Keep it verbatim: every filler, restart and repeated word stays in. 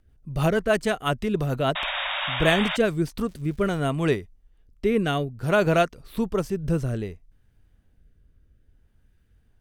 भारताच्या आतील भागात ब्रँडच्या विस्तृत विपणनामुळे ते नाव घराघरात सुप्रसिद्ध झाले.